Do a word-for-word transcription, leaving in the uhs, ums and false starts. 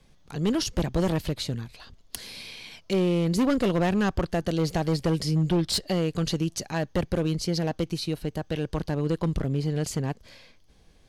almenys per a poder reflexionar-la. Eh, ens diuen que el govern ha aportat les dades dels indults eh, concedits eh, per províncies a la petició feta per el portaveu de Compromís en el Senat,